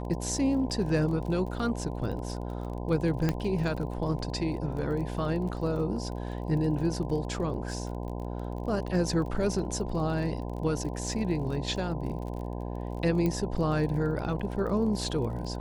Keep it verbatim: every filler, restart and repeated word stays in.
It seemed to them of no consequence whether Becky had a quantity of very fine clothes in invisible trunks, but as her present supply was exceedingly shabby, Emmy supplied her out of her own stores